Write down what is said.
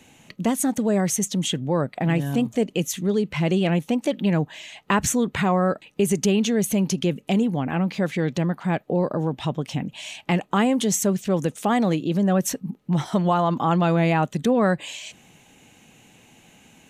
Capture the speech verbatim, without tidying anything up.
That's not the way our system should work. And I no. think that it's really petty. And I think that, you know, absolute power is a dangerous thing to give anyone. I don't care if you're a Democrat or a Republican. And I am just so thrilled that finally, even though it's while I'm on my way out the door,